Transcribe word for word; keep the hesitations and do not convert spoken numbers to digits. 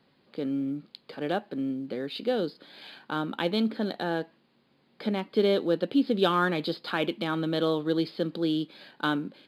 and cut it up, and there she goes. Um, I then con uh, connected it with a piece of yarn. I just tied it down the middle really simply. Um,